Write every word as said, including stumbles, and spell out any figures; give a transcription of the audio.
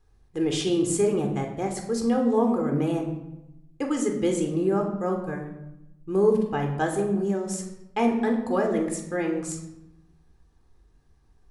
The machine sitting at that desk was no longer a man. It was a busy New York broker, moved by buzzing wheels and uncoiling springs.